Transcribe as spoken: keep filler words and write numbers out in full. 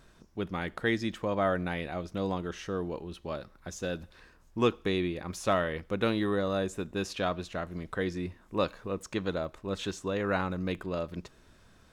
With my crazy twelve-hour night, I was no longer sure what was what. I said, "Look, baby, I'm sorry, but don't you realize that this job is driving me crazy? Look, let's give it up. Let's just lay around and make love and..."